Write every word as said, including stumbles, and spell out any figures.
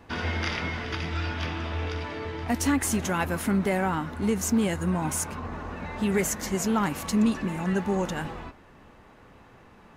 A taxi driver from Deraa lives near the mosque. He risked his life to meet me on the border.